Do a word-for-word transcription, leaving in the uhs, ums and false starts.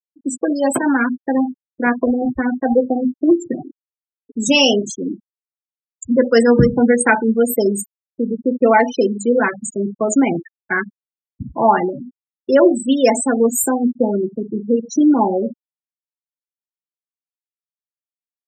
escolhi essa máscara para começar a saber como funciona. Gente, depois eu vou conversar com vocês tudo o que eu achei de lá, questão de cosmético, tá? Olha, eu vi essa loção tônica de retinol.